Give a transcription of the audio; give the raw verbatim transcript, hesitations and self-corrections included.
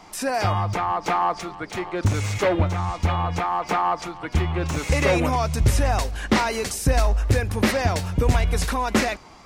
Zaz, Zaz, Zaz is the king of disco. Zaz, Zaz, Zaz is the king of disco. It ain't hard to tell. I excel, then prevail. The mic is contact.